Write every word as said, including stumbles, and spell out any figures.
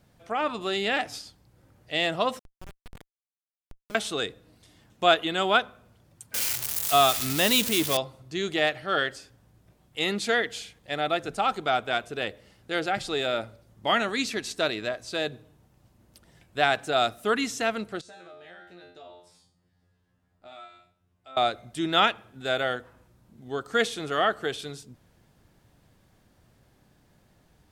Probably, yes. And hopefully, especially. But you know what? Uh, many people do get hurt in church, and I'd like to talk about that today. There's actually a Barna Research study that said that uh, thirty-seven percent of American adults uh, uh, do not, that are were Christians or are Christians,